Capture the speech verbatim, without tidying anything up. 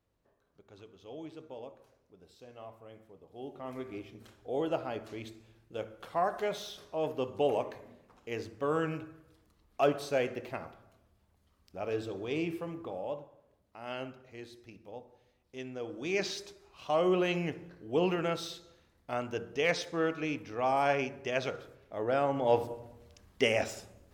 Because it was always a bullock with a sin offering for the whole congregation or the high priest. The carcass of the bullock is burned outside the camp. That is, away from God and his people, in the waste, howling wilderness and the desperately dry desert, a realm of death.